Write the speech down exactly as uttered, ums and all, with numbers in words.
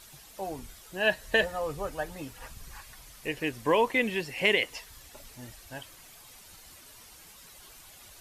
Oh, doesn't always work like me. If it's broken, just hit it.